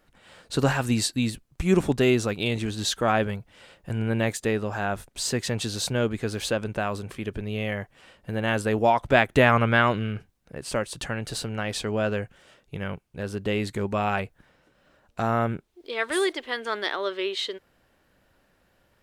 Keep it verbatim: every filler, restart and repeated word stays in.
So they'll have these these beautiful days like Angie was describing, and then the next day they'll have six inches of snow because they're seven thousand feet up in the air. And then as they walk back down a mountain, it starts to turn into some nicer weather, you know, as the days go by. Um, yeah, it really depends on the elevation.